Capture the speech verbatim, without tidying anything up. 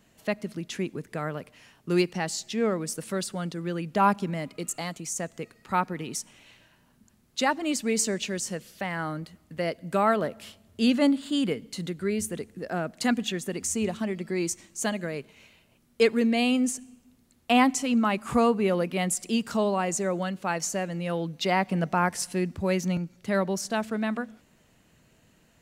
effectively treat with garlic. Louis Pasteur was the first one to really document its antiseptic properties. Japanese researchers have found that garlic, even heated to degrees that, uh, temperatures that exceed one hundred degrees centigrade, it remains antimicrobial against E. coli zero one five seven, the old Jack-in-the-Box food poisoning, terrible stuff, remember?